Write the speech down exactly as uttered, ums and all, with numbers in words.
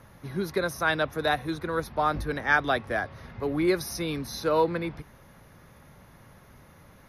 Who's going to sign up for that? Who's going to respond to an ad like that? But we have seen so many people